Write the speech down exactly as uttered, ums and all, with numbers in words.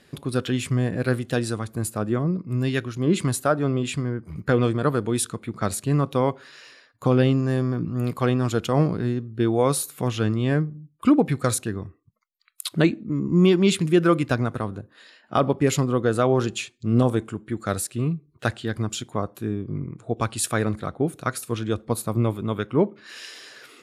Zaczęliśmy rewitalizować ten stadion. No i jak już mieliśmy stadion, mieliśmy pełnowymiarowe boisko piłkarskie, no to kolejnym, kolejną rzeczą było stworzenie klubu piłkarskiego. No i mieliśmy dwie drogi tak naprawdę. Albo pierwszą drogę założyć nowy klub piłkarski, taki jak na przykład chłopaki z Fajran Kraków, tak, stworzyli od podstaw nowy, nowy klub.